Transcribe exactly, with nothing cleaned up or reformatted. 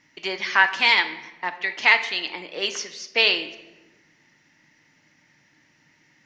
did Hakem after catching an ace of spades.